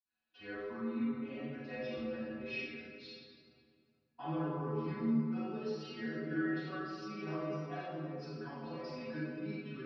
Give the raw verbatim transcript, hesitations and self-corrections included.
care for you and potential beneficiaries. I'm going to review the list here. You're going to start to see how these elements of complexity could lead to